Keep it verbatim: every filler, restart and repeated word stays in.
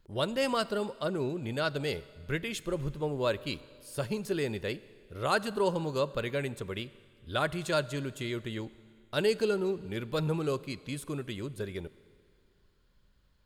వందేమాతరం అను నినాదమే British ప్రభుత్వము వారికి సహించలేనిదై రాజద్రోహముగా పరిగణించబడి లాఠీచార్జీలు చేయుటయు అనేకులను నిర్బంధములోకి తీసుకొనుటయు జరిగెను.